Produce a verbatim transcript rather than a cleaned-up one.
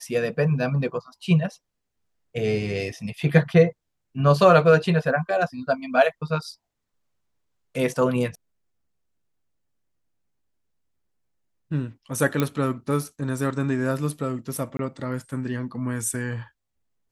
si ya dependen también de cosas chinas, eh, significa que no solo las cosas chinas serán caras, sino también varias cosas estadounidenses. Mm, O sea que los productos, en ese orden de ideas, los productos Apple otra vez tendrían como ese,